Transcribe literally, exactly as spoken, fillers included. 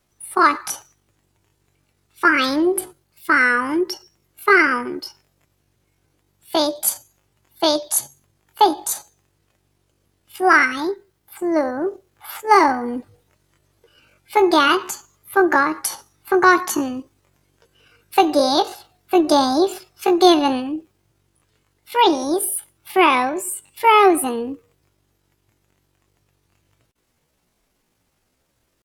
fought, find, found, found, fit, fit, fit, fly, flew, flown, forget, forgot, forgotten, forgive, forgave, forgiven, freeze, froze, frozen.